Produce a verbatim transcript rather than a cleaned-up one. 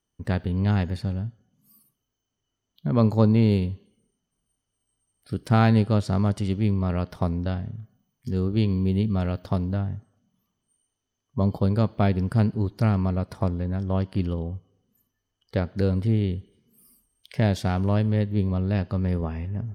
กลายเป็นง่ายไปซะแล้วบางคนนี่สุดท้ายนี่ก็สามารถที่จะวิ่งมาราธอนได้หรือวิ่งมินิมาราธอนได้บางคนก็ไปถึงขั้นอุลตร้ามาราธอนเลยนะร้อยกิโลจากเดิมที่แค่สามร้อยเมตรวิ่งวันแรกก็ไม่ไหวแล้ว